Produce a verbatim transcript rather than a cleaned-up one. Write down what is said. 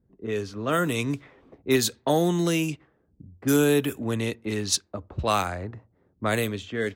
is learning is only good when it is applied. My name is Jared